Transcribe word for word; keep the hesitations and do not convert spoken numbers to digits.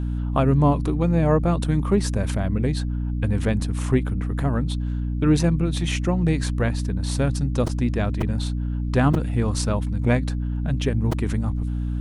I remarked that when they are about to increase their families, an event of frequent recurrence, the resemblance is strongly expressed in a certain dusty dowdiness, down-at-heel self-neglect, and general giving up of